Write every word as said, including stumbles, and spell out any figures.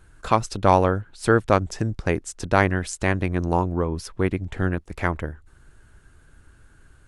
Cost a dollar, served on tin plates to diners standing in long rows waiting turn at the counter.